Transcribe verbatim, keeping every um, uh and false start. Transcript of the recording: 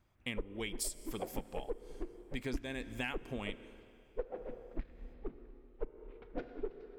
and waits for the football. Because then at that point,